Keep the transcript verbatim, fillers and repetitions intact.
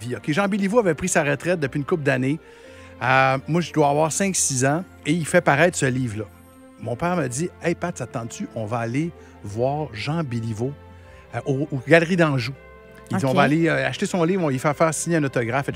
vie. Okay, Jean Béliveau avait pris sa retraite depuis une couple d'années. Euh, moi, je dois avoir cinq six ans et il fait paraître ce livre-là. Mon père m'a dit « Hey Pat, ça te tente-tu? On va aller voir Jean Béliveau euh, aux, aux Galeries d'Anjou. » Ils okay. On va aller euh, acheter son livre, on va lui faire faire signer un autographe, et cetera